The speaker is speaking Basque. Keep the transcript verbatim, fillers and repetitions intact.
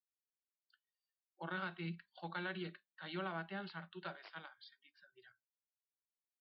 Horregatik, jokalariek kaiola batean sartuta bezala sentitzen dira.